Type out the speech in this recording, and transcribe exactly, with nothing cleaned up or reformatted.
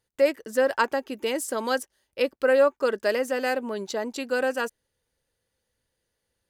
तेक जर आतां कितेंय समज एक प्रयोग करतले जाल्यार मनशांची गरज आस